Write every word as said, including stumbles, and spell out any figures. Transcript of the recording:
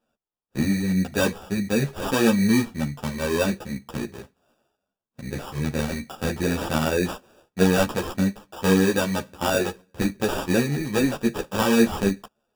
And that's the best way of movement on the writing table. And if we then criticize the righteousness heard on the pile, people slowly raised it by a